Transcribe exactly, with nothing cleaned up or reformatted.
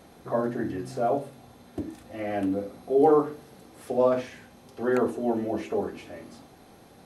cartridge itself, and or flush three or four more storage tanks.